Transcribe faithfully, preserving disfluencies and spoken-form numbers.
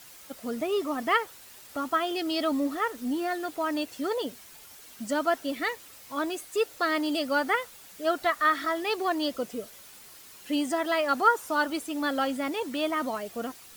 खोल्दै गर्दा तपाईँले मेरो मुहार निहाल्नु पर्ने थियो नि। जब त्यहाँ अनिश्चित पानीले गर्दा एउटा आहाल नै बनिएको थियो। फ्रिजरलाई अब सर्भिसिङमा लैजाने बेला भएको र